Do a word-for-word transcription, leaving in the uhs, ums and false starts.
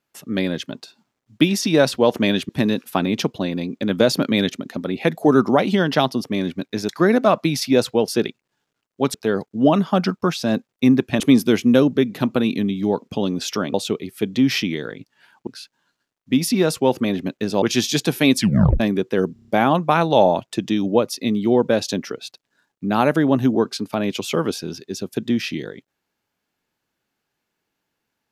Management. B C S Wealth Management, independent financial planning and investment management company headquartered right here in Johnson's Management, is great about B C S Wealth City. What's their one hundred percent independent, which means there's no big company in New York pulling the string. Also a fiduciary. B C S Wealth Management is all, which is just a fancy word saying that they're bound by law to do what's in your best interest. Not everyone who works in financial services is a fiduciary.